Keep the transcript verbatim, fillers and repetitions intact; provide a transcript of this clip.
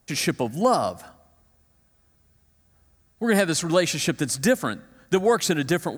relationship of love. We're going to have this relationship that's different, that works in a different